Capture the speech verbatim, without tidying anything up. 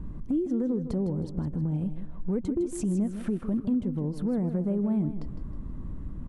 These little doors, by the way, were to be seen at frequent intervals wherever they went.